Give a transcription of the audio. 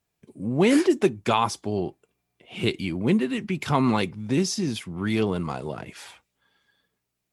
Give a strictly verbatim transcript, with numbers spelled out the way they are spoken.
When did the gospel hit you? When did it become like, this is real in my life?